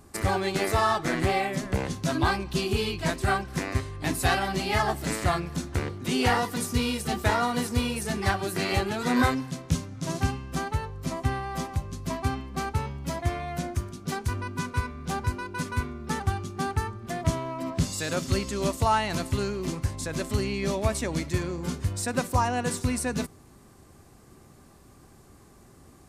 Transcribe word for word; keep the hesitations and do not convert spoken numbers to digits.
Combing his auburn hair, the monkey he got drunk and sat on the elephant's trunk. The elephant sneezed and fell on his knees, and that was the end of the monk. Said a flea to a fly and a flew. Said the flea, oh, what shall we do? Said the fly, let us flee. Said the